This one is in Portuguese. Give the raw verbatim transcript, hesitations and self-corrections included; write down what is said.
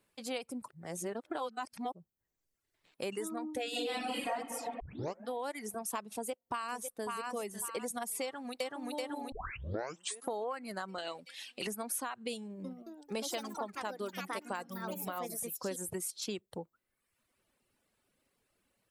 direito, mas eu para o eles não têm habilidades de dor, eles não sabem fazer pastas, fazer pastas e coisas. Eles nasceram muito, eram muito, eram muito fone na mão. Eles não sabem hum, mexer num computador, num teclado, num mouse e coisas desse tipo.